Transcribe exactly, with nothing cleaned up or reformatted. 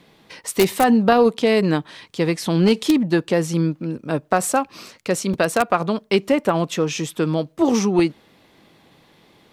Stéphane Bahoken, qui avec son équipe de Kasim Passa, Kassim Passa, pardon, était à Antioche justement pour jouer.